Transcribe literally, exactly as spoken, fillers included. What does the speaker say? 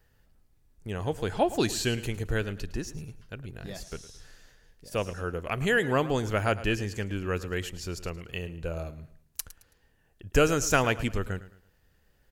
you know, hopefully, hopefully soon can compare them to Disney. That'd be nice, yes. but yes. still haven't heard of. I'm hearing rumblings about how Disney's going to do the reservation system, and um, it doesn't sound like people are going.